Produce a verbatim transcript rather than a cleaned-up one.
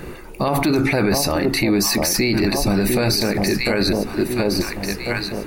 After the plebiscite, he was succeeded by the first elected president.